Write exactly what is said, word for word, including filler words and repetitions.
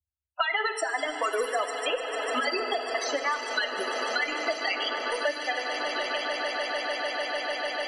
పడవ చాలా పొడవుగా ఉంటే మరింత ఘర్షణ మరియు మరింత తడి ఉపశమనం